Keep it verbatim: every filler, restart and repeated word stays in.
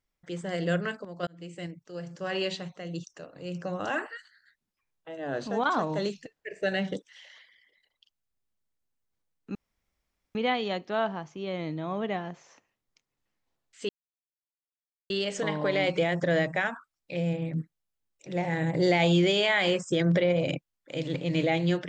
pieza del horno es como cuando te dicen tu vestuario ya está listo. Y es como, ah, bueno, ya, ya está Wow. listo el personaje. Mira, ¿y actuabas así en obras? Sí, y es una escuela de O teatro de acá. Eh, la, la idea es siempre el- en el año